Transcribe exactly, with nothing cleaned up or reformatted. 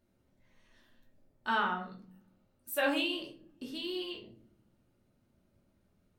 Um, so he he